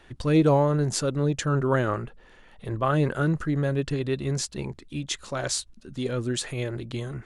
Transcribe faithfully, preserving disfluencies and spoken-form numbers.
He played on and suddenly turned around, and by an unpremeditated instinct each clasped the other's hand again.